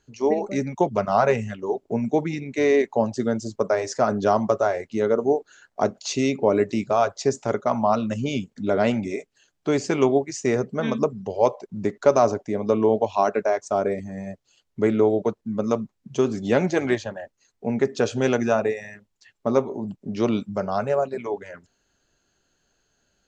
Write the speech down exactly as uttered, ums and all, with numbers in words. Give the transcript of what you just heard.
जो बिल्कुल। इनको बना रहे हैं लोग, उनको भी इनके कॉन्सिक्वेंसेस पता है, इसका अंजाम पता है कि अगर वो अच्छी क्वालिटी का, अच्छे स्तर का माल नहीं लगाएंगे तो इससे लोगों की सेहत में हम्म। मतलब बहुत दिक्कत आ सकती है। मतलब लोगों को हार्ट अटैक्स आ रहे हैं भाई, लोगों को मतलब जो यंग जनरेशन है उनके चश्मे लग जा रहे हैं। मतलब जो बनाने वाले लोग हैं